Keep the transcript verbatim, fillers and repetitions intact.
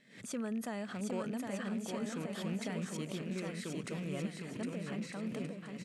新闻在韩国南北韩签署停战协定六十五周年，南北韩商定。